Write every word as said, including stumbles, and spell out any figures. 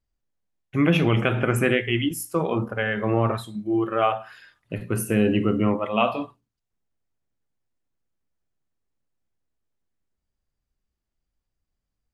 Invece qualche altra serie che hai visto, oltre Gomorra, Suburra e queste di cui abbiamo parlato?